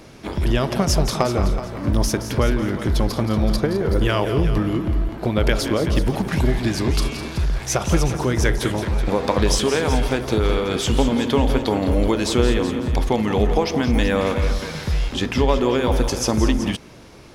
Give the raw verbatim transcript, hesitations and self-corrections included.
Il y a un point central dans cette toile que tu es en train de me montrer. Il y a un rond bleu qu'on aperçoit, qui est beaucoup plus gros que les autres. Ça représente quoi exactement ? On va parler solaire en fait. Euh, souvent dans mes toiles, en fait, on, on voit des soleils. Parfois on me le reproche même, mais euh, j'ai toujours adoré en fait cette symbolique du